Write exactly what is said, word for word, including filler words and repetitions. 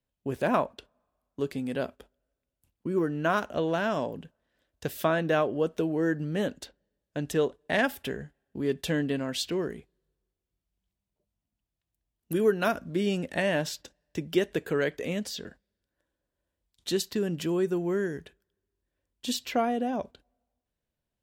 without looking it up. We were not allowed to find out what the word meant until after we had turned in our story. We were not being asked to get the correct answer, just to enjoy the word. Just try it out.